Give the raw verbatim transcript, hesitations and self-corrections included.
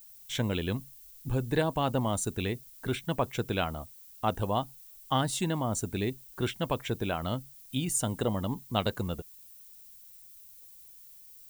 വർഷങ്ങളിലും ഭദ്രാപാദമാസത്തിലെ കൃഷ്ണപക്ഷത്തിലാണ് അഥവാ ആശ്വിനമാസത്തിലെ കൃഷ്ണപക്ഷത്തിലാണ് ഈ സംക്രമണം നടക്കുന്നത്.